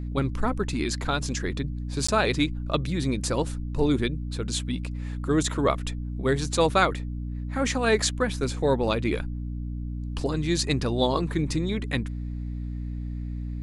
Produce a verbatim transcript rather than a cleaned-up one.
When property is concentrated, society, abusing itself, polluted, so to speak, grows corrupt, wears itself out. How shall I express this horrible idea? Plunges into long continued and